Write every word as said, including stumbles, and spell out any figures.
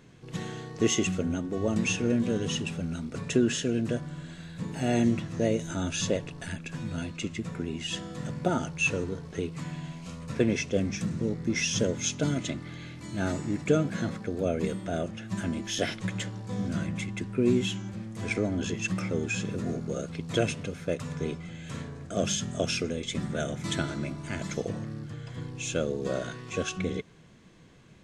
This is for number one cylinder, this is for number two cylinder, and they are set at ninety degrees apart so that the finished engine will be self-starting. Now you don't have to worry about an exact ninety degrees, as long as it's close it will work. It doesn't affect the os oscillating valve timing at all, so uh, just get it